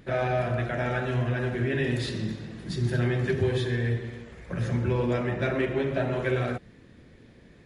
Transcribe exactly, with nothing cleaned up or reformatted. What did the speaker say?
De cara al año, al año que viene, sí, sinceramente, pues, eh, por ejemplo, darme, darme cuenta, ¿no? que la